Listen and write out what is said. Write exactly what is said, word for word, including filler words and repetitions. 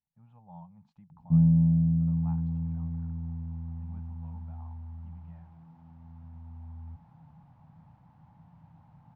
It was a long and steep climb, but at last he found her, and with a low bow, he began.